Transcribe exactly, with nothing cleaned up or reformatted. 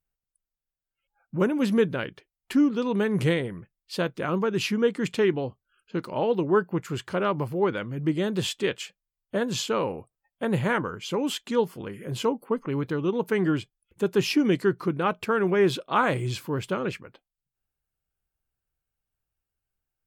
When it was midnight, two little men came, sat down by the shoemaker's table, took all the work which was cut out before them, and began to stitch, and sew, and hammer so skillfully and so quickly with their little fingers that the shoemaker could not turn away his eyes for astonishment.